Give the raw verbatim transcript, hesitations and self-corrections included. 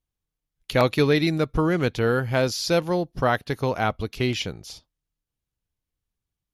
Calculating the perimeter has several practical applications.